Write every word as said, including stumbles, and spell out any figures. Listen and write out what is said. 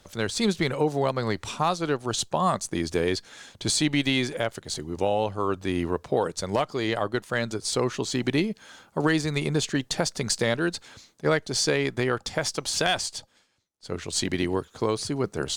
There seems to be an overwhelmingly positive response these days to C B D's efficacy. We've all heard the reports. And luckily, our good friends at Social C B D are raising the industry testing standards. They like to say they are test obsessed. Social C B D works closely with their